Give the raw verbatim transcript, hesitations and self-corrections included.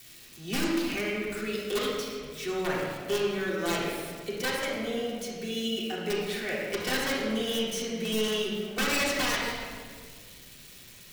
You can create joy in your life. It doesn't need to be a big trip. It doesn't need to be